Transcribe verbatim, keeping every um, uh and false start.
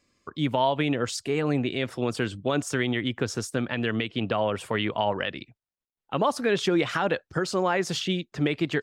evolving or scaling the influencers once they're in your ecosystem and they're making dollars for you already. I'm also going to show you how to personalize a sheet to make it your